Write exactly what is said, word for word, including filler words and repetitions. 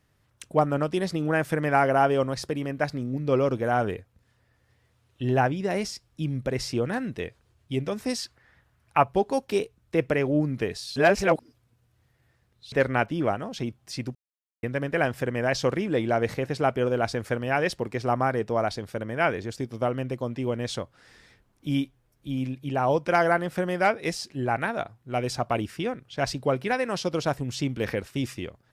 cuando no tienes ninguna enfermedad grave o no experimentas ningún dolor grave, la vida es impresionante. Y entonces, a poco que te preguntes, la alternativa, ¿no? Si, si tú, evidentemente la enfermedad es horrible y la vejez es la peor de las enfermedades porque es la madre de todas las enfermedades. Yo estoy totalmente contigo en eso. Y, y, y la otra gran enfermedad es la nada, la desaparición. O sea, si cualquiera de nosotros hace un simple ejercicio